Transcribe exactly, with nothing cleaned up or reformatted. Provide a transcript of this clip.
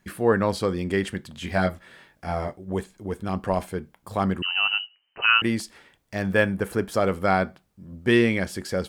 before, and also the engagement that you have uh, with with nonprofit climate charities, and then the flip side of that, being a successful